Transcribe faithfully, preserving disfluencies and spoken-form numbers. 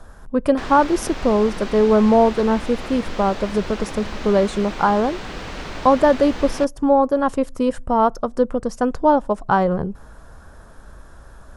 We can hardly suppose that they were more than a fiftieth part of the Protestant population of Ireland, or that they possessed more than a fiftieth part of the Protestant wealth of Ireland.